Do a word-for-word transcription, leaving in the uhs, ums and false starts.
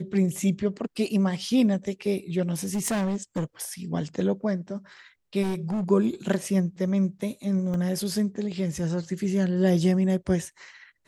principio, porque imagínate que, yo no sé si sabes, pero pues igual te lo cuento, que Google recientemente en una de sus inteligencias artificiales, la de Gemini, pues